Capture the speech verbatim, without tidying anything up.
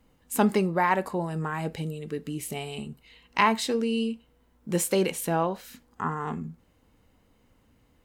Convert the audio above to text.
Something radical, in my opinion, would be saying, actually, the state itself, um,